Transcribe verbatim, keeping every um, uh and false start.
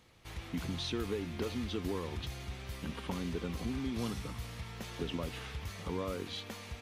You can survey dozens of worlds and find that in only one of them does life arise.